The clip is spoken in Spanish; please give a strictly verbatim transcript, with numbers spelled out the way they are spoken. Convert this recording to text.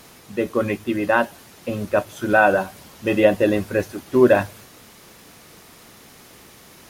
de conectividad encapsulada mediante la infraestructura